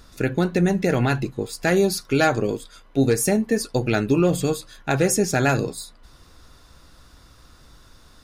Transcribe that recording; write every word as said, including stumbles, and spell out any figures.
Frecuentemente aromáticos, tallos glabros, pubescentes o glandulosos, a veces alados.